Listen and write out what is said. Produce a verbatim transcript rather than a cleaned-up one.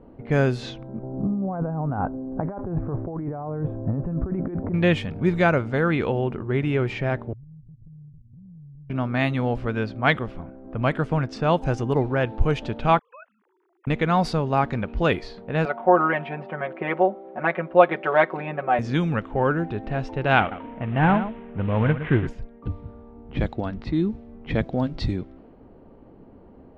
because why the hell not? I got this for forty dollars, and it's in pretty good condition. We've got a very old Radio Shack original manual for this microphone. The microphone itself has a little red push-to-talk, and it can also lock into place. It has a quarter-inch instrument cable, and I can plug it directly into my Zoom recorder to test it out. And now, the moment of truth. Check one, two, check one, two.